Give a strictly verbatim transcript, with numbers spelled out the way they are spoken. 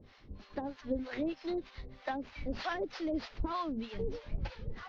dass wenn regnet, dass es heute nicht faul wird.